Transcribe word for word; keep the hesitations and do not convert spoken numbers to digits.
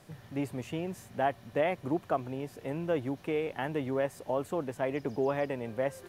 these machines that their group companies in the U K and the U S also decided to go ahead and invest